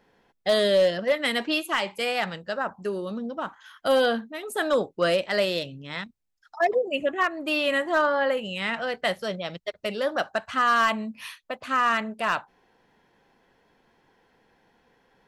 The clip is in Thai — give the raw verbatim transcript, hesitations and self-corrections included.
เออเพราะฉะนั้นนะพี่ชายเจ้อะมันก็แบบดูแล้วมันก็บอกเออแม่งสนุกเว้ยอะไรอย่างเงี้ยเอ้ยทีนี้เขาทำดีนะเธออะไรอย่างเงี้ยเออแต่ส่วนใหญ่มันจะเป็นเรื่องแบบประธานประธานกับ